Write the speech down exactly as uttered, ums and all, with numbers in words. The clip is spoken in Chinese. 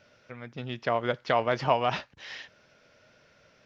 什么进去搅吧搅吧搅吧。